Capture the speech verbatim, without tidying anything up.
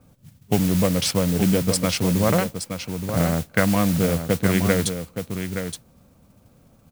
Помню баннер с вами, ребята с нашего двора, команда, в которой играют